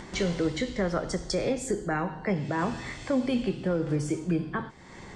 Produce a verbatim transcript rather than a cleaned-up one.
Trường tổ chức theo dõi chặt chẽ, dự báo, cảnh báo, thông tin kịp thời về diễn biến áp